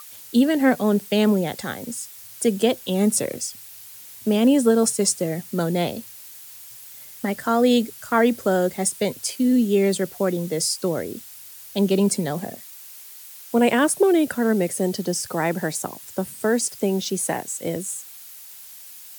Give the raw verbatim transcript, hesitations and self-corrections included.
even her own family at times, to get answers. Manny's little sister, Monet. My colleague, Kari Ploeg, has spent two years reporting this story and getting to know her. When I asked Monet Carter Mixon to describe herself, the first thing she says is,